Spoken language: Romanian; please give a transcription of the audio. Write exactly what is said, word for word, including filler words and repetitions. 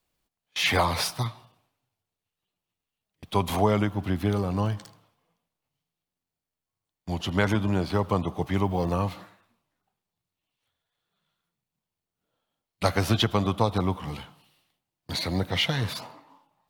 Și asta e tot voia Lui cu privire la noi? Mulțumesc Lui Dumnezeu pentru copilul bolnav? Dacă zice pentru toate lucrurile, înseamnă că așa este.